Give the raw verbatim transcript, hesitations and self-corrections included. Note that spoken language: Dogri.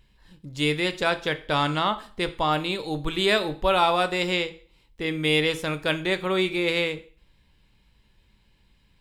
जेह्दे चा चट्टानां ते पानी उब्बलियै उप्पर आवा दे हे ते मेरे सनकंडे खड़ोई गे हे।